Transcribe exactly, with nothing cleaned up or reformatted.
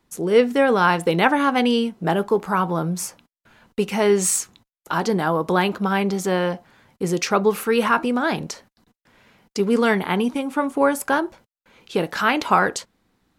live their lives. They never have any medical problems because, I don't know, a blank mind is a is a trouble-free, happy mind. Did we learn anything from Forrest Gump? He had a kind heart,